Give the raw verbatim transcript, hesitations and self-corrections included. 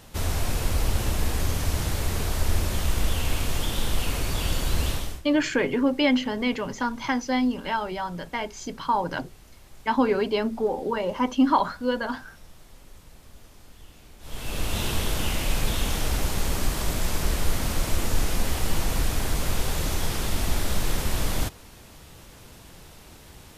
那个水就会变成那种像碳酸饮料一样的带气泡的，然后有一点果味，还挺好喝的。